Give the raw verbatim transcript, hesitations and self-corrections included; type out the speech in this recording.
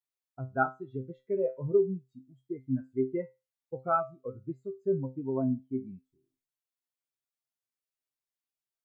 A zdá se, že veškeré ohromující úspěchy na světě pochází od vysoce motivovaných jedinců.